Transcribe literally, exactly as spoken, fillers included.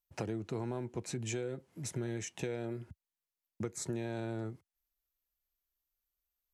Tady u toho mám pocit, že jsme ještě obecně